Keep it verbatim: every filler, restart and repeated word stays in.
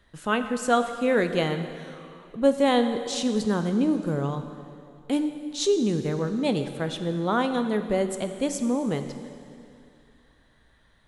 find herself here again. But then she was not a new girl, and she knew there were many freshmen lying on their beds at this moment.